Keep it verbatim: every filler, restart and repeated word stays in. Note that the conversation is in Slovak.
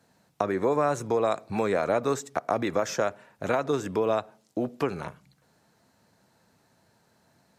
aby vo vás bola moja radosť a aby vaša radosť bola úplná.